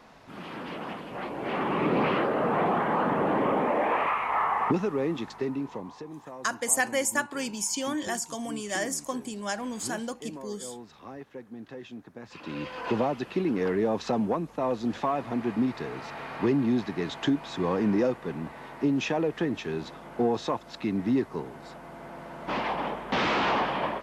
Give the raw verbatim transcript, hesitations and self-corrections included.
A pesar de esta prohibición, las comunidades continuaron usando quipús. Provides a killing area of some one thousand five hundred meters when used against troops who are in the open, in shallow trenches or soft-skinned vehicles.